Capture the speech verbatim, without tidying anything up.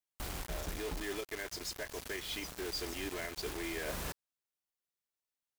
Uh, you'll, you're looking at some speckled-faced sheep, uh, some ewe lambs that we uh,